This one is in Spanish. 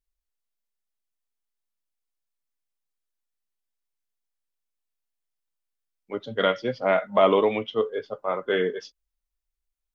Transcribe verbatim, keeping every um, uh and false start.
Muchas gracias. Ah, valoro mucho esa parte,